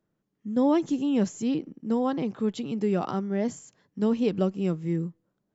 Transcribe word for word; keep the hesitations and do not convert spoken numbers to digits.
no one kicking your seat no one encroaching into your armrests no head blocking your view